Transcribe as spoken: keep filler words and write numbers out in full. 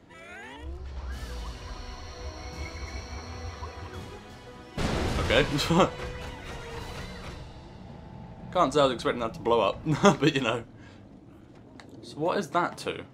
Okay. Can't say I was expecting that to blow up, but you know. So what is that to?